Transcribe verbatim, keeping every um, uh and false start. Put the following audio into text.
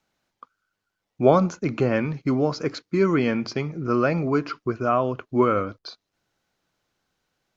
Once again he was experiencing the language without words.